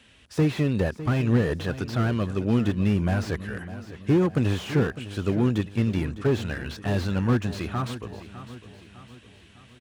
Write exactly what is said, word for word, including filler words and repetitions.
Stationed at Pine Ridge at the time of the Wounded Knee Massacre, he opened his church to the wounded Indian prisoners as an emergency hospital.